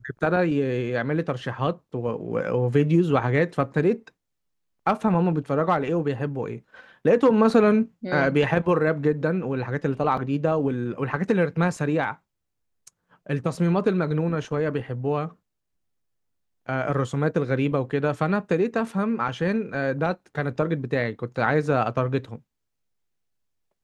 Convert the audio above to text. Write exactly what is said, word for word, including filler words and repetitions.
ابتدى ي- يعمل لي ترشيحات و... و... وفيديوز وحاجات، فابتديت افهم هما بيتفرجوا على ايه وبيحبوا ايه. لقيتهم مثلا آه، امم. بيحبوا الراب جدا والحاجات اللي طالعه جديده وال... والحاجات اللي رتمها سريع، التصميمات المجنونه شويه بيحبوها، آه، الرسومات الغريبه وكده. فانا ابتديت افهم عشان آه، ده كان التارجت بتاعي، كنت عايز اتارجتهم.